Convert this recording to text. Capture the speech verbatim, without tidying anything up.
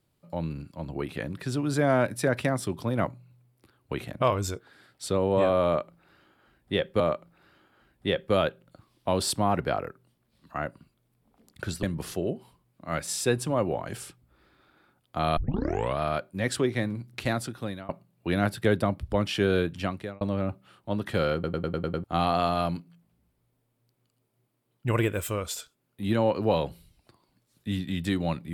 on on the weekend because it was our it's our council cleanup weekend. Oh, is it? So yeah, uh, yeah but yeah, but I was smart about it, right? Because then before I said to my wife, uh, uh, next weekend council cleanup, we're gonna have to go dump a bunch of junk out on the on the curb. Um, you want to get there first. You know, well, you, you do want you